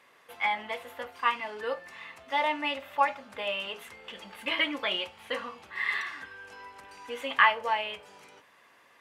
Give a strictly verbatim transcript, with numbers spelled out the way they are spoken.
And this is the final look that I made for today. It's, it's getting late, so using eye white